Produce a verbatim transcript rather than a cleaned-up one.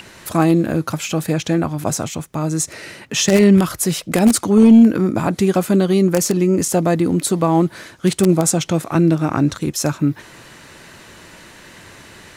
freien äh, Kraftstoff herstellen, auch auf Wasserstoffbasis. Shell macht sich ganz grün, äh, hat die Raffinerie in Wesseling, ist dabei, die umzubauen, Richtung Wasserstoff, andere Antriebssachen.